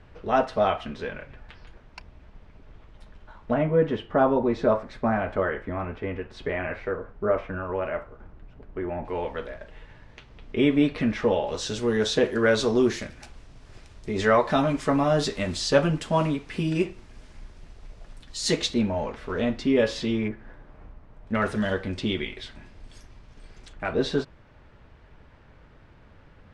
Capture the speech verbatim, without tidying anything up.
Lots of options in it. Language is probably self-explanatory if you want to change it to Spanish or Russian or whatever. We won't go over that. A V control, this is where you'll set your resolution. These are all coming from us in seven twenty p sixty mode for N T S C North American T Vs. Now this is